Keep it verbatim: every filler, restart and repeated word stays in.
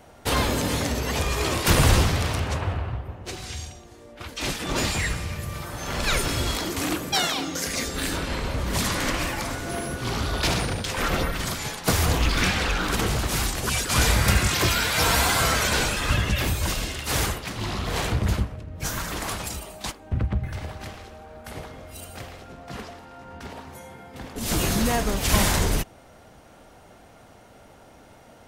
Never fall.